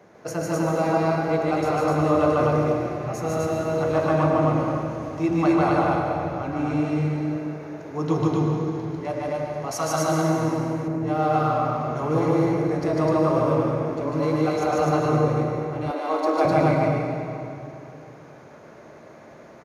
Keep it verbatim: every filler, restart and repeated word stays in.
तसं मला एक लाख समजावं लागलं. असं ठरल्याप्रमाणे तीन महिला आणि वधू वधू या पाच सहा जणांना या ढवळे त्यांच्या जवळ लावलं जेवढं एक लाख सहा हजार रुपये आणि अकराच्या